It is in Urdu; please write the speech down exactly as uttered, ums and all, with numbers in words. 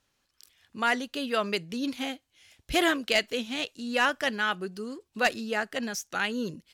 مالک یوم الدین ہے۔ پھر ہم کہتے ہیں ایاک نعبد و ایاک نستعین،